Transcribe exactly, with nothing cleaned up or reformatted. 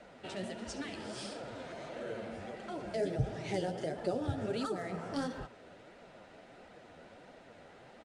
chose it for tonight. Oh, there we go. Head up there. Go on. What are you oh, wearing? Uh,